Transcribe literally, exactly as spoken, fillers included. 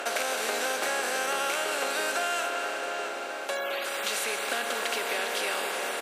जिसे इतना टूट के प्यार किया हो।